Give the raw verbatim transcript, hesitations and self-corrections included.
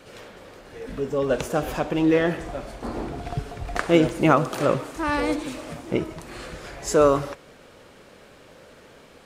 With all that stuff happening there. Hey, ni hao, hello. Hi. Hey. So